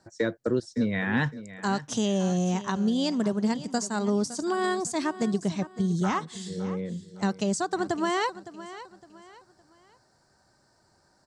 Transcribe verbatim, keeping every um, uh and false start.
sehat terus nih ya. Oke, okay, amin. Mudah-mudahan kita selalu senang, sehat dan juga happy ya. Oke, okay, so teman-teman.